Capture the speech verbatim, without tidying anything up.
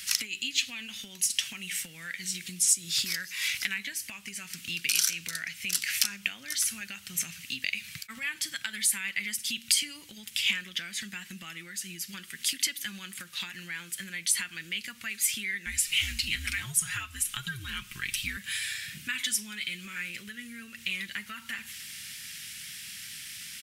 They each one holds twenty-four, as you can see here, and I just bought these off of eBay. They were, I think, five dollars, so I got those off of eBay. Around to the other side, I just keep two old candle jars from Bath and Body Works. I use one for Q-tips and one for cotton rounds, and then I just have my makeup wipes here, nice and handy, and then I also have this other lamp right here. Matches one in my living room, and I got that